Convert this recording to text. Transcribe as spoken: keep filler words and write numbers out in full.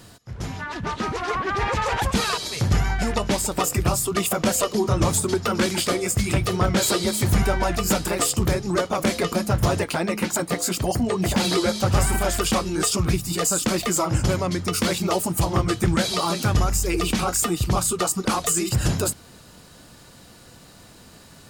Bosse, was geht, hast du dich verbessert oder läufst du mit deinem Ready schnell jetzt direkt in mein Messer? Jetzt wird wieder mal dieser Drecksstudenten-Rapper weggebrettert, weil der kleine Keck seinen Text gesprochen und nicht eingerappt hat. Hast du falsch verstanden, ist schon richtig, es heißt Sprechgesang. Hör mal mit dem Sprechen auf und fang mal mit dem Rappen an. Alter Max, ey, ich pack's nicht, machst du das mit Absicht? Das